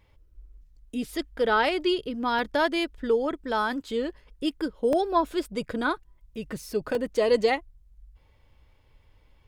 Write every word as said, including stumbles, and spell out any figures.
इस कराए दी इमारता दे फ्लोर प्लान च इक होम आफिस दिक्खना इक सुखद चरज ऐ।